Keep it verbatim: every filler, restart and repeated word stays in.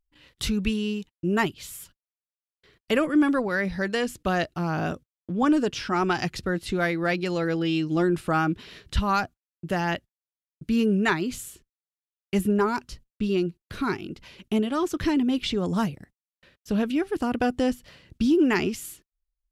to be nice. I don't remember where I heard this, but uh, one of the trauma experts who I regularly learn from taught that being nice is not being kind. And it also kind of makes you a liar. So have you ever thought about this? Being nice